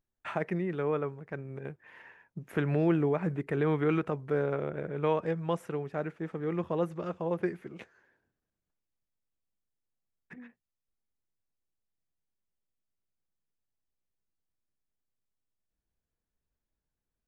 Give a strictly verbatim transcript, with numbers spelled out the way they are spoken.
حكني اللي هو لما كان في المول وواحد بيكلمه بيقول له طب آه، اللي هو ايه مصر ومش عارف ايه، فبيقول له خلاص بقى خلاص اقفل.